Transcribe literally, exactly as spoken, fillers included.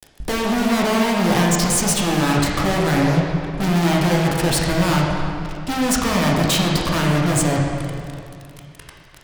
Though he had already asked his sister-in-law to call Vernon when the idea had first come up, he was glad that she had declined the visit.